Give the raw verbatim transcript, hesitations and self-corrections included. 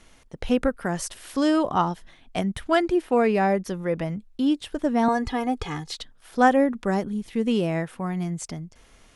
The paper crust flew off, and twenty-four yards of ribbon, each with a valentine attached, fluttered brightly through the air for an instant.